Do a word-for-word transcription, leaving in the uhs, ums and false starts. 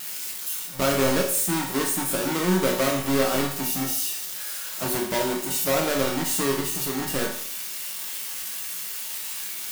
Bei der letzten großen Veränderung, da waren wir eigentlich nicht, also Baum und ich waren da noch nicht so richtig im Internet